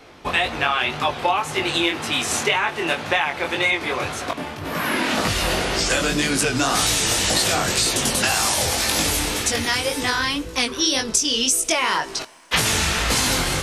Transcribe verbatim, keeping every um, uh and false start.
At nine, a Boston E M T stabbed in the back of an ambulance. seven News at nine starts now. Tonight at nine, an E M T stabbed.